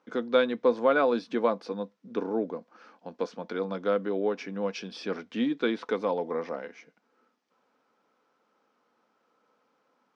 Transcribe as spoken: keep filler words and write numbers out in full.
никогда не позволял издеваться над другом. Он посмотрел на Габи очень-очень сердито и сказал угрожающе: